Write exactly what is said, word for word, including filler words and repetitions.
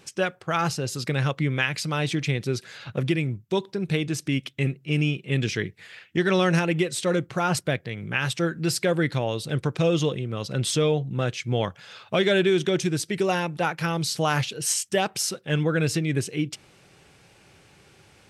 step process is going to help you maximize your chances of getting booked and paid to speak in any industry. You're going to learn how to get started prospecting, master discovery calls and proposal emails, and so much more. All you got to do is go to the speaker lab dot com slash steps, and we're going to send you this eighteen